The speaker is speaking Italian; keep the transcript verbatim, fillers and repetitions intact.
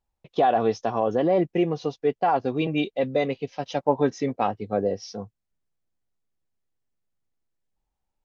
È chiara questa cosa. Lei è il primo sospettato, quindi è bene che faccia poco il simpatico adesso.